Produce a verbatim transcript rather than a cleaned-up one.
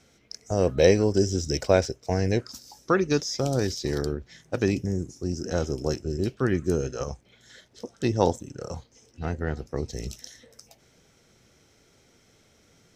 Uh, bagel. This is the classic plain. They're pretty good size here. I've been eating these as of lately. They're pretty good though. It's pretty healthy though. Nine grams of protein.